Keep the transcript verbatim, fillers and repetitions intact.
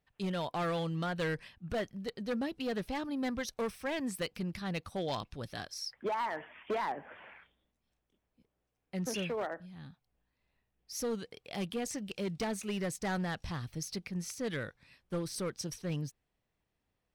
you know, our own mother, but th- there might be other family members or friends that can kind of co-op with us. Yes, yes. And For so, sure. Yeah. So th- I guess it, it does lead us down that path, is to consider those sorts of things.